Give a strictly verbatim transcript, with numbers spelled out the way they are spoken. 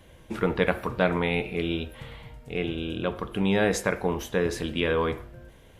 Fronteras por darme el, el, la oportunidad de estar con ustedes el día de hoy.